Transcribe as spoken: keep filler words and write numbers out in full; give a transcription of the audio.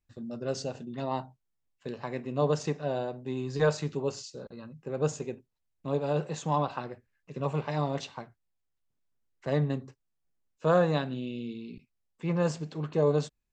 في المدرسه، في الجامعه، في الحاجات دي، ان هو بس يبقى بيذيع صيته بس، يعني تبقى بس كده ان هو يبقى اسمه عمل حاجه، لكن هو في الحقيقه ما عملش حاجه. فاهمني انت؟ فيعني في ناس بتقول كده وناس